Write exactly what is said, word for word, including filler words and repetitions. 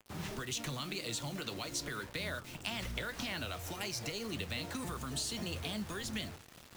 British Columbia is home to the White Spirit Bear, and Air Canada flies daily to Vancouver from Sydney and Brisbane.